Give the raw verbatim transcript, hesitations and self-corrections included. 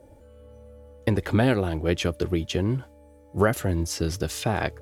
In the Khmer language of the region, references the fact